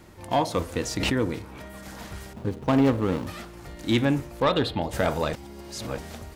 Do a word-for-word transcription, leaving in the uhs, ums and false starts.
also fits securely, with plenty of room, even for other small travel items.